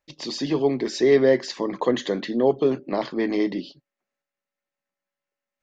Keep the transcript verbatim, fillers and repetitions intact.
Zur Sicherung des Seewegs von Konstantinopel nach Venedig.